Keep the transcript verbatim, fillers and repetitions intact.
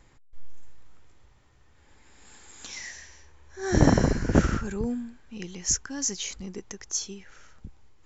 хрум или сказочный детектив